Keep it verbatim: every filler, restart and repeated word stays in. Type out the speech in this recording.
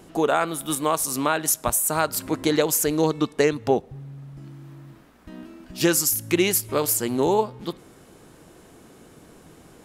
curar-nos dos nossos males passados, porque Ele é o Senhor do tempo. Jesus Cristo é o Senhor do tempo.